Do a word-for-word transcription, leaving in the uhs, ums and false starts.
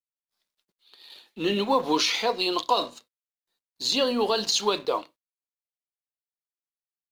Nenwa bu uceḥḥiḍ yenqeḍ, ziɣ yuɣal-d swadda.